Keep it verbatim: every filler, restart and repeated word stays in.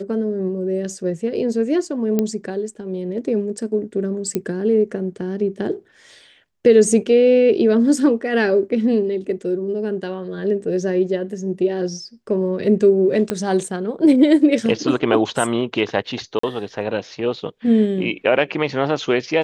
cuando me mudé a Suecia. Y en Suecia son muy musicales también, ¿eh? Tienen mucha cultura musical y de cantar y tal. Pero sí que íbamos a un karaoke en el que todo el mundo cantaba mal, entonces ahí ya te sentías como en tu, en tu salsa, ¿no? Eso es lo que me Digamos. gusta a mí, que sea chistoso, que sea gracioso. Mm, Y ahora que mencionas a Suecia,